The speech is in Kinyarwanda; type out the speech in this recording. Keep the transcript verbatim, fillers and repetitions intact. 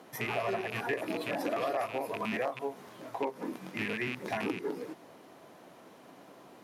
barahageze asusurutsa abari aho baboneraho ko ibirori bitangiye